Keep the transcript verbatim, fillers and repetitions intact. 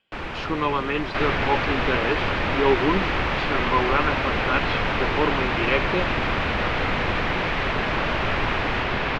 Són elements de poc interès i alguns se'n veuran afectats de forma indirecta.